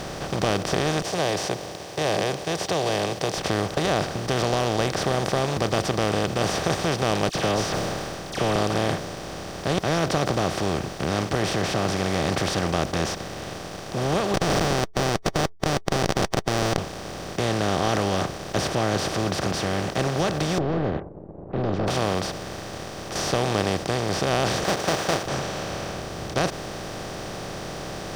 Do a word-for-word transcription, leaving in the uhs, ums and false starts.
But it's nice. It, yeah, it, it's still land, that's true. But yeah, there's a lot of lakes where I'm from, but that's about it. That's, there's not much else going on there. I, I gotta talk about food, and I'm pretty sure Sean's gonna get interested about this. What was in uh, Ottawa as far as food is concerned, and what do you order in those restaurants? So many things. Uh, that